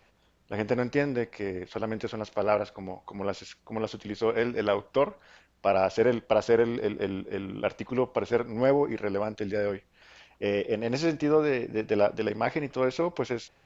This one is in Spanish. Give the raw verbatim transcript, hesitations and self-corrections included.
La gente no entiende que solamente son las palabras como, como las, es- como las utilizó el, el autor para hacer el, para hacer el, el- el- el artículo parecer nuevo y relevante el día de hoy. Eh, en, en ese sentido de, de- de la, de la imagen y todo eso, pues es